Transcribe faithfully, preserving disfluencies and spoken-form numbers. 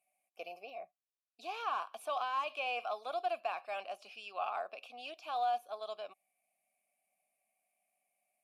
getting to be here. Yeah. So I gave a little bit of background as to who you are, but can you tell us a little bit more?